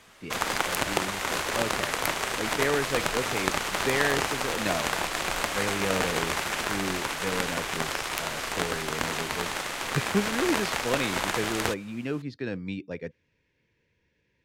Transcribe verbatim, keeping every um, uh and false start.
Yeah. Okay. Like, there was, like, okay, there's, no. Ray Liotta is true villain of this uh, story, and it was, like, it was really just funny, because it was like, you know he's going to meet, like, a